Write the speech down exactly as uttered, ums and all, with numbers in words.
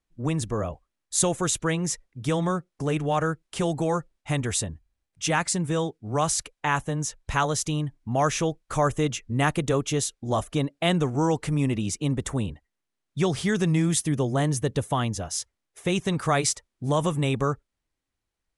Winnsboro, Sulphur Springs, Gilmer, Gladewater, Kilgore, Henderson, Jacksonville, Rusk, Athens, Palestine, Marshall, Carthage, Nacogdoches, Lufkin, and the rural communities in between. You'll hear the news through the lens that defines us: faith in Christ, love of neighbor,